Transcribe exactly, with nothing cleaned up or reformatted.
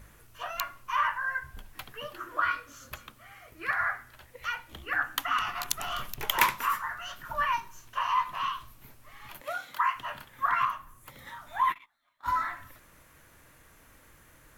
can't ever be quenched. Your, your fantasies can't ever be quenched, can they? You freaking brats! What on?